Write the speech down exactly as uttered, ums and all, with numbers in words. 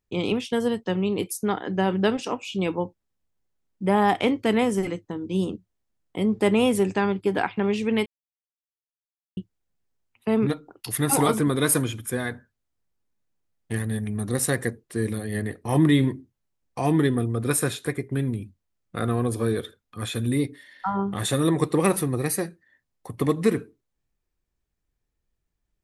يعني ايه مش نازل التمرين؟ it's not ده ده مش اوبشن يا بابا، ده انت نازل التمرين، انت نازل تعمل كده، احنا مش بنت فاهم؟ لا، وفي نفس فاهم الوقت قصدي؟ المدرسة مش بتساعد. يعني المدرسة كانت، لا يعني عمري عمري ما المدرسة اشتكت مني أنا وأنا صغير. عشان ليه؟ اه. عشان أنا لما كنت بغلط في المدرسة كنت بتضرب.